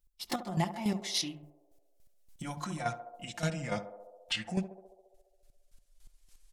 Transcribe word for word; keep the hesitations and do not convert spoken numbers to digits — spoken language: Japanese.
人と仲良くし、欲や怒りや自己